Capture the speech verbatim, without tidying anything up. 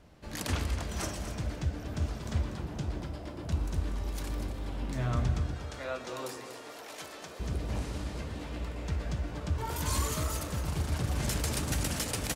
Não, era doze.